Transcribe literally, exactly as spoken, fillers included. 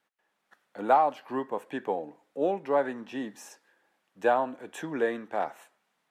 A large group of people, all driving jeeps, down a two lane path.